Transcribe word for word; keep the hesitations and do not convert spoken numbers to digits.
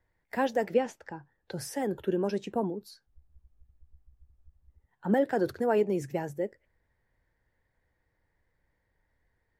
Każda gwiazdka to sen, który może ci pomóc. Amelka dotknęła jednej z gwiazdek